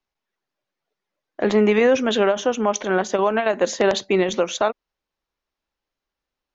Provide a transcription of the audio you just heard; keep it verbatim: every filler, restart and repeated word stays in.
Els individus més grossos mostren la segona i la tercera espines dorsals més curtes.